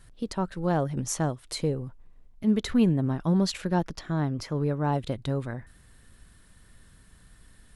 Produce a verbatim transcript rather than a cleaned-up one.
He talked well himself, too. In between them I almost forgot the time till we arrived at Dover.